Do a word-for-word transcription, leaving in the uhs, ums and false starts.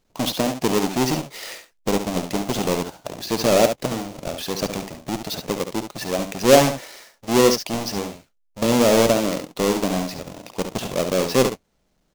constante, lo difícil, pero con el tiempo se logra. Ahí usted se adapta, usted saca el tiempito, saca el ratico, se dan que sean diez, quince, media hora, todo es ganancia. El cuerpo se lo va a agradecer.